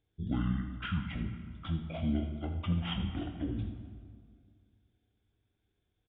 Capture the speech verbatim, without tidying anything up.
为赤足蛛科斑蛛属的动物。